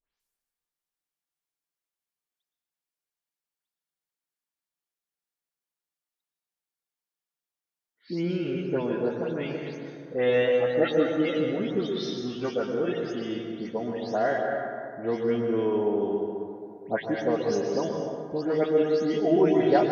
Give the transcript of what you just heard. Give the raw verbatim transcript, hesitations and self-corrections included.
Sim, então, exatamente. Eh, até porque muitos dos jogadores que, que vão estar jogando aqui pela seleção são jogadores que ou eles já